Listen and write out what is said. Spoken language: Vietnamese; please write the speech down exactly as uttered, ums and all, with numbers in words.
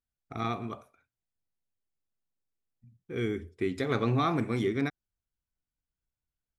Ờ, ừ thì chắc là văn hóa mình vẫn giữ cái.